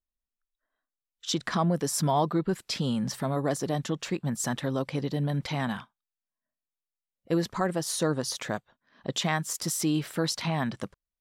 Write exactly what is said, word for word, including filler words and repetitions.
She'd come with a small group of teens from a residential treatment center located in Montana. It was part of a service trip, a chance to see firsthand the